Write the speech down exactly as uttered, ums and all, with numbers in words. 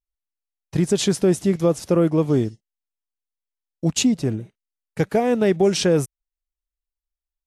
тридцать шестой стих двадцать второй главы. «Учитель, какая наибольшая